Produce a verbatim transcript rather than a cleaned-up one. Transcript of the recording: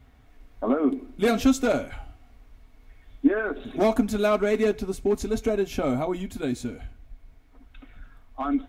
Hello. Leon Schuster. Yes. Welcome to Loud Radio, to the Sports Illustrated show. How are you today, sir? I'm